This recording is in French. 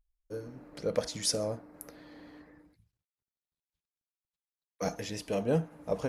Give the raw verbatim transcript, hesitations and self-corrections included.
euh, la partie du Sahara. Bah, j'espère bien. Après,